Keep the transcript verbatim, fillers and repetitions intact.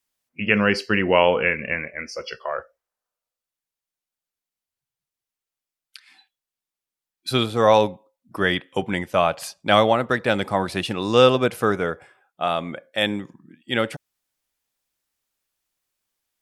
he can race pretty well in, in, in such a car. So those are all great opening thoughts. Now I want to break down the conversation a little bit further, um, and you know. Try-